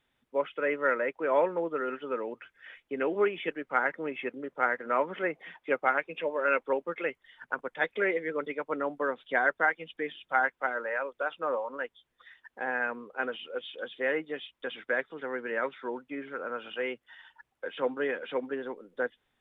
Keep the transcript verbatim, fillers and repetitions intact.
bus driver alike. We all know the rules of the road. You know where you should be parking, where you shouldn't be parking. And obviously, if you're parking somewhere inappropriately, and particularly if you're going to take up a number of car parking spaces parked parallel, that's not on, like. Um, and it's, it's it's very just disrespectful to everybody else, road users. And as I say, somebody somebody that